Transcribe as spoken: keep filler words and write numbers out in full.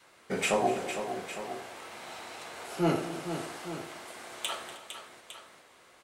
In trouble, in trouble, in trouble. Hmm, hmm, hmm.